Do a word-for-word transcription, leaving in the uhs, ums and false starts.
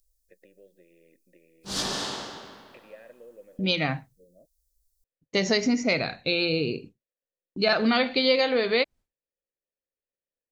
objetivos de, de criarlo lo mejor. Mira, posible, ¿no? Te soy sincera, eh, ya una vez que llega el bebé,